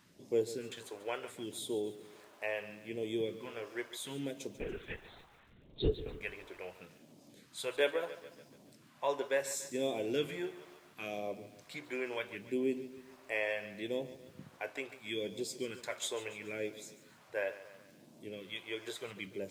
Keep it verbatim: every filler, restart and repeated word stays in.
person. She's a wonderful soul, and you know you are gonna rip so much of benefit just from getting to know her. So Deborah, all the best. You know I love you. Um, keep doing what you're doing, and you know I think you are just going to touch so many lives that you know you, you're just going to be blessed.